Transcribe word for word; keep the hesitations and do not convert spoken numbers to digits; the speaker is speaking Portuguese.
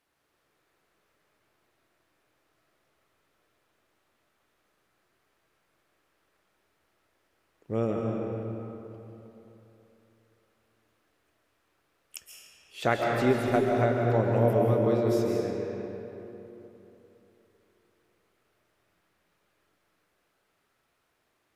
Ah. Shakti Rakhmonov, uma coisa assim, né?